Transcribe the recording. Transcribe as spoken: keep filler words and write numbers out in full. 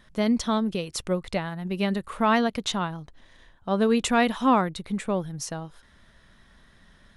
Then Tom Gates broke down and began to cry like a child, although he tried hard to control himself.